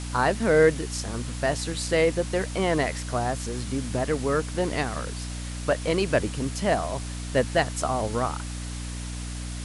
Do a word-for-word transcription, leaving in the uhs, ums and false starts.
I've heard that some professors say that their annex classes do better work than ours, but anybody can tell that that's all rot.